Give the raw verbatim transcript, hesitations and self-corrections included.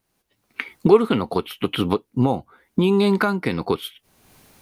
ゴルフのコツとツボも人間関係のコツ